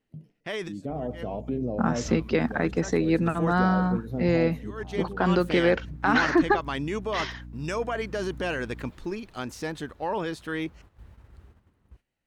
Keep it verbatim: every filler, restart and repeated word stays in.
Así que hay que seguir nomás eh, buscando qué ver. Ah. Pick up my new book, Nobody Does It Better, The Complete Uncensored Oral History